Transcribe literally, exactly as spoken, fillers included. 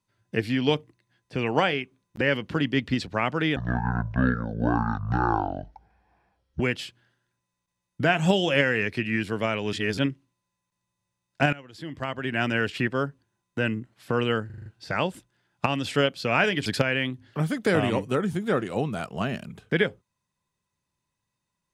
If you look to the right, they have a pretty big piece of property. Which that whole area could use revitalization. And I would assume property down there is cheaper than further south on the Strip. So I think it's exciting. I think they already, um, own, they already think they already own that land. They do.